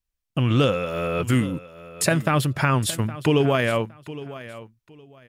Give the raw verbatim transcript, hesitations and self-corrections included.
and love you. ten thousand pounds from Bulawayo.